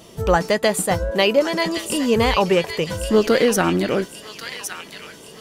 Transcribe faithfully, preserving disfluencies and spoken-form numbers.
Pletete se, najdeme na nich i jiné objekty. Byl to i záměr